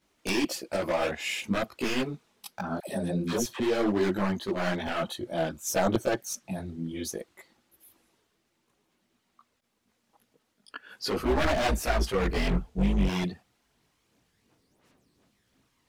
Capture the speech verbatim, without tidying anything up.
eight of our shmup game, uh, and in this video we're going to learn how to add sound effects and music. So if we want to add sounds to our game, we need